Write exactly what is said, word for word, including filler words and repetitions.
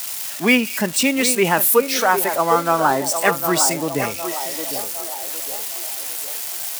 We continuously have foot traffic around our lives every single day.